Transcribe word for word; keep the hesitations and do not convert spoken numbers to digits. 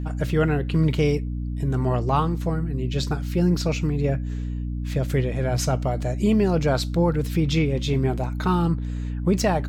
If you want to communicate in the more long form and you're just not feeling social media, feel free to hit us up at that email address, boardwithvg at gmail dot com. We tag